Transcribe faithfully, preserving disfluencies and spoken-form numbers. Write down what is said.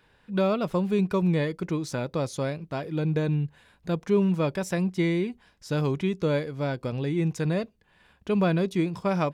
Đó là phóng viên công nghệ của trụ sở tòa soạn tại London, tập trung vào các sáng chế, sở hữu trí tuệ và quản lý Internet. Trong bài nói chuyện khoa học